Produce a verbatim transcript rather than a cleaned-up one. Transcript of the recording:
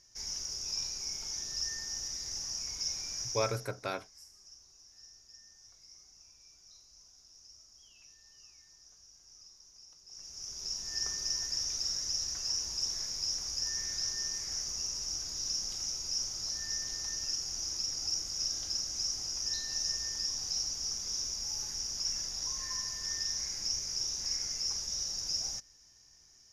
Pueda rescatar.